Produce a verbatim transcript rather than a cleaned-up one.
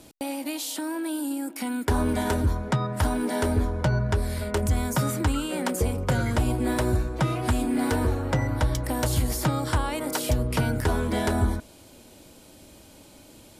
Baby, show me you can calm down, calm down. Dance with me and take the lead now, lead now. Got you so high that you can't calm down.